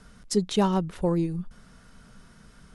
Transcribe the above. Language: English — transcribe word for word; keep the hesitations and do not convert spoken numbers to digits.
It's a job for you.